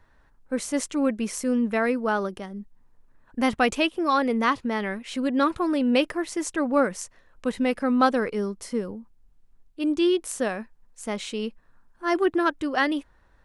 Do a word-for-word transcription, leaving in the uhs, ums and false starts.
her sister would be soon very well again. That by taking on in that manner she would not only make her sister worse, but make her mother ill too. "Indeed, sir," says she, "I would not do anything